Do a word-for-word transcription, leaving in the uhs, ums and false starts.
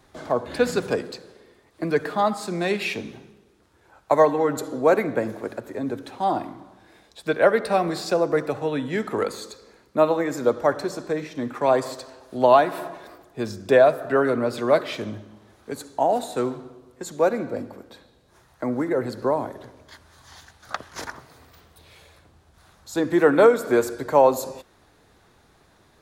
participate in the consummation of our Lord's wedding banquet at the end of time, so that every time we celebrate the Holy Eucharist, not only is it a participation in Christ's life, his death, burial, and resurrection, it's also his wedding banquet, and we are his bride. Saint Peter knows this because